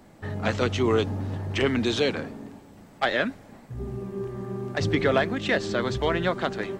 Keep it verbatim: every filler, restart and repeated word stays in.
I thought you were a German deserter. I am? I speak your language, yes. I was born in your country.